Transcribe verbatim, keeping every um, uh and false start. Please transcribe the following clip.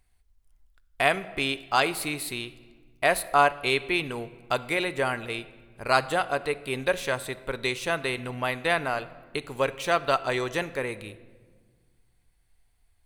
M P I C C S R A ਪੀ ਨੂੰ ਅੱਗੇ ਲਿਜਾਣ ਲਈ ਰਾਜਾਂ ਅਤੇ ਕੇਂਦਰ ਸ਼ਾਸਿਤ ਪ੍ਰਦੇਸ਼ਾਂ ਦੇ ਨੁਮਾਇੰਦਿਆਂ ਨਾਲ ਇੱਕ ਵਰਕਸ਼ਾਪ ਦਾ ਆਯੋਜਨ ਕਰੇਗੀ।